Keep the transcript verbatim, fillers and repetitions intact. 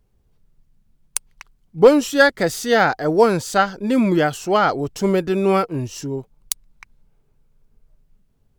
Bonsua kɛse a ɛwɔ nsa ne mmuasoɔ a wɔtumi de noa nsuo.